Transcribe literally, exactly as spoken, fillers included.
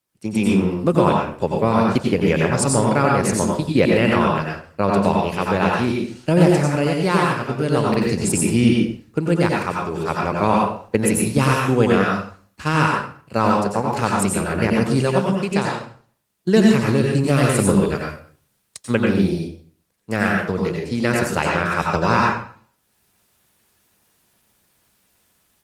จริงๆเมื่อก่อนผมก็คิดอย่างเดียวนะว่าสมองเราเนี่ยสมองขี้เกียจแน่นอนนะเราจะบอกนี่ครับเวลาที่เราอยากทำอะไรยากๆครับเพื่อนๆลองนึกถึงสิ่งที่เพื่อนๆอยากทำดูครับแล้วก็เป็นสิ่งที่ยากด้วยนะถ้าเราจะต้องทำสิ่งเหล่านั้นเนี่ยบางทีเราก็มักที่จะเลือกทางเลือกที่ง่ายเสมอนะมันมีงานตัวหนึ่งที่น่าสนใจมากครับแต่ว่า